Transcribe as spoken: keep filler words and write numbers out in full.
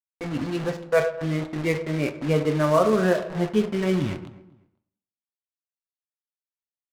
негосударственными субъектами ядерного оружия значительно ниже.